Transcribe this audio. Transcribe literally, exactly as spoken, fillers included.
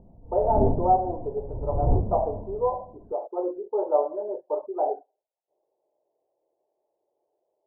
Juega habitualmente de centrocampista ofensivo y su actual equipo es la Unión Esportiva Lecce.